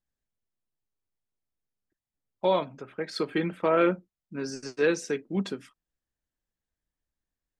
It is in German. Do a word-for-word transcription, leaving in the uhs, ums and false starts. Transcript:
Oh, da fragst du auf jeden Fall eine sehr, sehr gute